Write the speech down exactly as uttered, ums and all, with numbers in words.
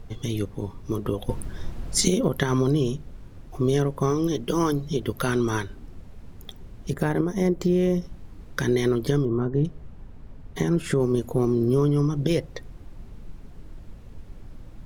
ayubo muduko. Si otamo ni omiro kong e dony i dukan man. I kare ma en tie ka neno jami magi, en ochumi kom nyonyo mabit.